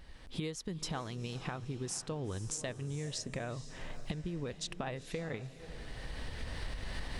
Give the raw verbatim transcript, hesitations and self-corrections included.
He has been telling me how he was stolen seven years ago and bewitched by a fairy.